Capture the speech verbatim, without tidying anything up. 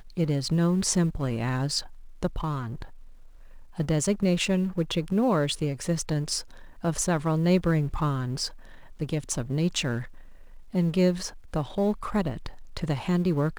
It is known simply as the pond, a designation which ignores the existence of several neighboring ponds, the gifts of nature, and gives the whole credit to the handiwork